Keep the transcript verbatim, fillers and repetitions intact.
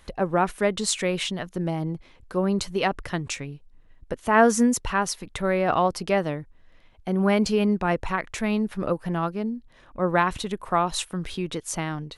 a rough registration of the men going to the up-country, but thousands passed Victoria altogether, and went in by pack train from Okanagan or rafted across from Puget Sound.